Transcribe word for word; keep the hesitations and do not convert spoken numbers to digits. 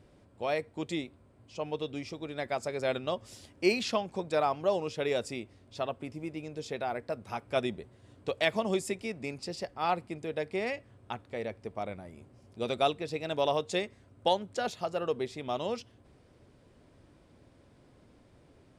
কয়েক কোটি, সম্ভবত দুইশো কোটি না কাছাকাছি, আই ডোন্ট নো, এই সংখ্যক যারা আমরা অনুসারী আছি সারা পৃথিবীতে কিন্তু সেটা আরেকটা ধাক্কা দিবে। তো এখন হয়েছে কি, দিন শেষে আর কিন্তু এটাকে আটকাই রাখতে পারে নাই। গতকালকে সেখানে বলা হচ্ছে পঞ্চাশ হাজারেরও বেশি মানুষ